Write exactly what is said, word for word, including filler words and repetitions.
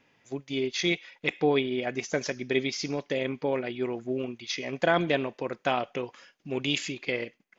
V dieci e poi a distanza di brevissimo tempo la Euro V undici. Entrambi hanno portato modifiche